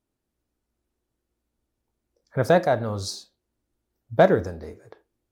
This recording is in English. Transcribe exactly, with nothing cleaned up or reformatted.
And if that God knows better than David,